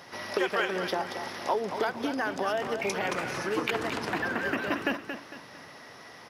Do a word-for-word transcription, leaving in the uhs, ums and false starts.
Put your paper in the chat. Oh, grab your nan, boy. People here.